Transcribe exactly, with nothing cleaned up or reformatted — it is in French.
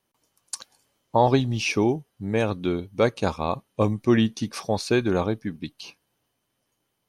Henri Michaud, maire de Baccarat, homme politique français de la République.